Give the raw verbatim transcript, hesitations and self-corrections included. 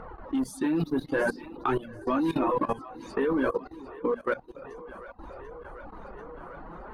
It seems that I am running out of cereal for breakfast.